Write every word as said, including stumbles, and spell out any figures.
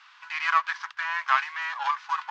interior आप देख सकते हैं गाड़ी में ऑल फोर